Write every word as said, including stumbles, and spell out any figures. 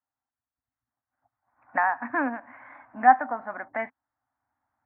Nada. Gato con sobrepeso.